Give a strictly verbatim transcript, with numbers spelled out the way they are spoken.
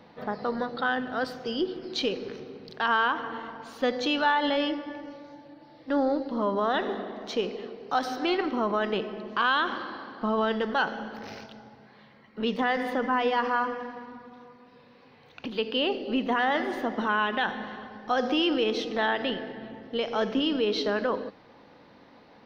अथवा तो मकान अस्ति छे। आ सचिवालयनुं भवन छे। अस्मिन भवने आ भवनमा विधानसभायाः एटले के विधानसभाना अधिवेशनानी एटले अधिवेशनो